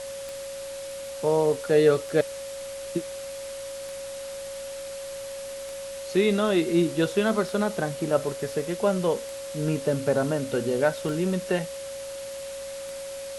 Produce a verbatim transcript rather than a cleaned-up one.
Ok, ok. Sí, sí, ¿no? Y, y yo soy una persona tranquila porque sé que cuando mi temperamento llega a su límite,